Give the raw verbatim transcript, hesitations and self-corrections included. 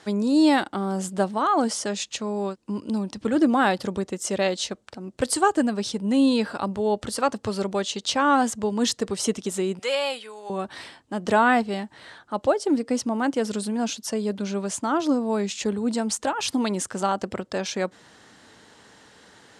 Мені а, здавалося, що ну, типу, люди мають робити ці речі, там, працювати на вихідних або працювати в позаробочий час, бо ми ж типу, всі такі за ідею, на драйві. А потім в якийсь момент я зрозуміла, що це є дуже виснажливо і що людям страшно мені сказати про те, що я